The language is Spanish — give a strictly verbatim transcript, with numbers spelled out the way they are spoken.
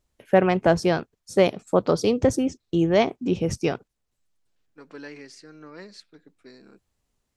fermentación, C, fotosíntesis y D, digestión. No, pues la digestión no es, porque pues, no-